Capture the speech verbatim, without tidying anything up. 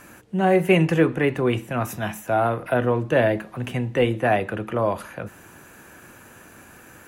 Na i fynd rhywbryd wythnos nesaf ar ôl deg, ond cyn deuddeg o'r gloch.